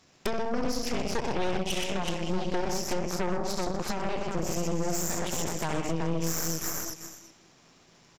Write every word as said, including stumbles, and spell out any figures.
Demonstrates a range of legal skills for chronic diseases such as diabetes.